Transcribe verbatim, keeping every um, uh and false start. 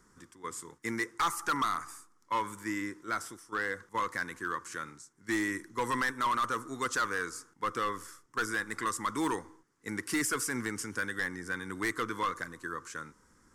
the torso. In the aftermath of the La Soufrière volcanic eruptions, the government now not of Hugo Chavez, but of President Nicolas Maduro, in the case of Saint Vincent and the Grenadines and in the wake of the volcanic eruption,